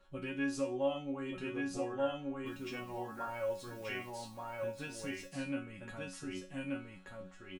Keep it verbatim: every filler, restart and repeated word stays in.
But it is a long way to the border, long way to general miles away. General miles and this away. is enemy and country. This is enemy country.